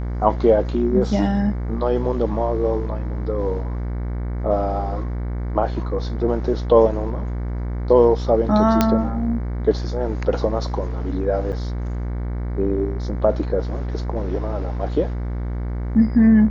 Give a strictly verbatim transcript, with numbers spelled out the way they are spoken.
Aunque aquí es, yeah. no hay mundo muggle, no hay mundo uh, mágico, simplemente es todo en uno. Todos saben que, ah. existen, que existen personas con habilidades eh, simpáticas, ¿no? Que es como le llaman a la magia. Uh-huh.